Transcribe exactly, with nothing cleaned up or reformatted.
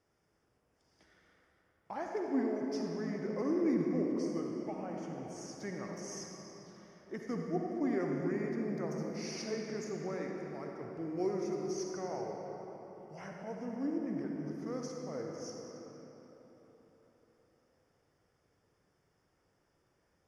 I think we ought to read only books that bite and sting us. If the book we are reading doesn't shake us awake like a blow to the skull, why bother reading it in the first place?